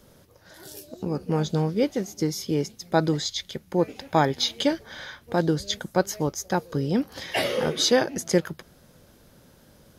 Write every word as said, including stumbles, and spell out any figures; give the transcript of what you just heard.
Вот можно увидеть, здесь есть подушечки под пальчики, подушечка под свод стопы. Вообще стирка